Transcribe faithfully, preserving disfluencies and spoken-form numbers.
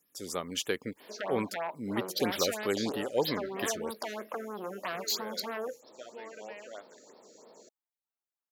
zusammenstecken und mit den Schlafbrillen die Augen geschlossen.